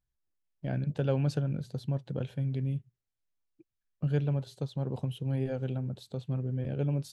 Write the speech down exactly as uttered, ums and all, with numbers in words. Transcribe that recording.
يعني انت لو مثلا استثمرت بألفين جنيه، غير لما تستثمر بخمسمية، غير لما تستثمر بمية، غير لما